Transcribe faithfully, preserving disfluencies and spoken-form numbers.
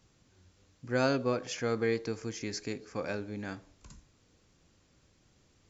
Brielle bought Strawberry Tofu Cheesecake For Alwina